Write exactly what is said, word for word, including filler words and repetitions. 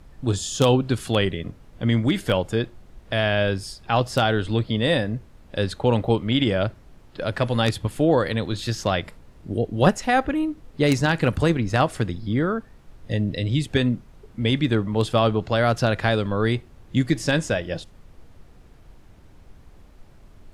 was so deflating. I mean, we felt it as outsiders looking in, as quote-unquote media, a couple nights before, and it was just like, what's happening? Yeah, he's not going to play, but he's out for the year, and and he's been maybe the most valuable player outside of Kyler Murray. You could sense that yesterday.